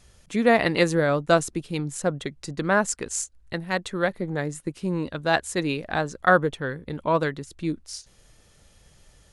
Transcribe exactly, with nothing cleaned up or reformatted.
Judah and Israel thus became subject to Damascus, and had to recognize the king of that city as arbiter in all their disputes.